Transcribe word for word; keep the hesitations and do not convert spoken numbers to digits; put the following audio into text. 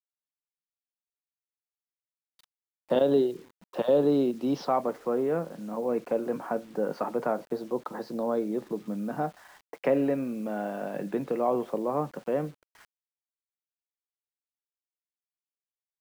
تهيألي تهيألي دي صعبة شوية إن هو يكلم حد صاحبتها على الفيسبوك بحيث إن هو يطلب منها تكلم آه، البنت اللي هو عاوز يوصل لها، أنت فاهم؟